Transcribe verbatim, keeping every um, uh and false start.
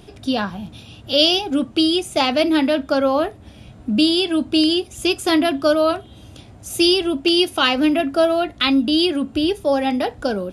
किया है। ए rupee seven hundred crore, B rupee six hundred crore, C rupee five hundred crore and D rupee four hundred crore.